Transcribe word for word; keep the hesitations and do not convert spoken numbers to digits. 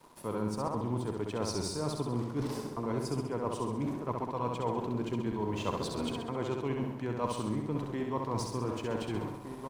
Diferența contribuție P C A S S, astfel încât angajații nu pierd absolut nimic raportat la ce au avut în decembrie două mii șaptesprezece. Angajatorii nu pierd absolut nimic pentru că ei doar transferă ceea ce